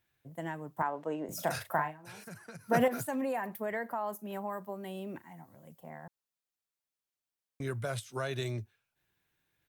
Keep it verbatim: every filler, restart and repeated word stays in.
then I would probably start to cry almost. But if somebody on Twitter calls me a horrible name, I don't really care. Your best writing